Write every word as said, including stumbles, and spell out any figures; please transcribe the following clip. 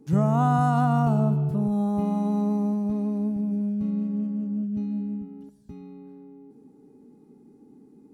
drop